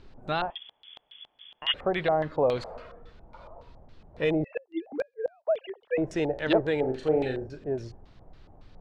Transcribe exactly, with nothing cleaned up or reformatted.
Not pretty darn close. And you said you measured out, like your spacing, everything yep. in between is, is